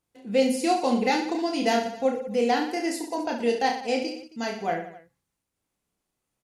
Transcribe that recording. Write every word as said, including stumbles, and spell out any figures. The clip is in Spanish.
venció con gran comodidad por delante de su compatriota Eddie Maguire.